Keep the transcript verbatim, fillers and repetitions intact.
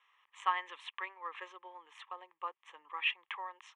Signs of spring were visible in the swelling buds and rushing torrents.